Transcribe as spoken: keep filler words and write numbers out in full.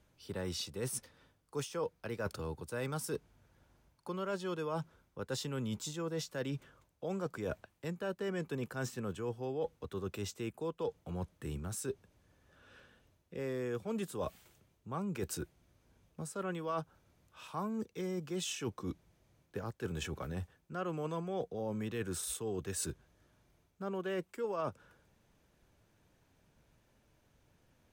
平石です。ご視聴ありがとうございます。このラジオでは私の日常でしたり、音楽やエンターテインメントに関しての情報をお届けしていこうと思っています。えー、本日は満月、まあ、さらには半影月食で合ってるんでしょうかね、なるものも見れるそうです。なので今日は